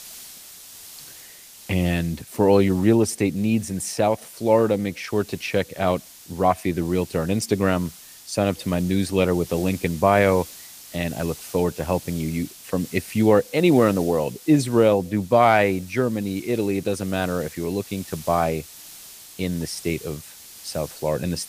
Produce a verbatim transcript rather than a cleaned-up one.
And for all your real estate needs in South Florida, make sure to check out Rafi the Realtor on Instagram. Sign up to my newsletter with the link in bio, and I look forward to helping you. You from if you are anywhere in the world, Israel, Dubai, Germany, Italy, it doesn't matter. If you are looking to buy in the state of South Florida, in the